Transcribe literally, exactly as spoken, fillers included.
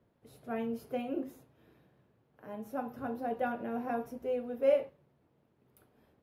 strange things, and sometimes I don't know how to deal with it.